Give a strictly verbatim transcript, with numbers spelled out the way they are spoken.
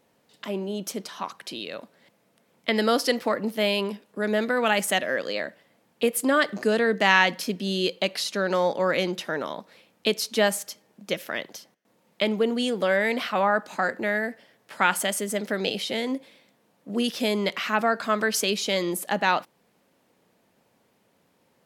I need to talk to you. And the most important thing, remember what I said earlier. It's not good or bad to be external or internal. It's just different. And when we learn how our partner processes information, we can have our conversations about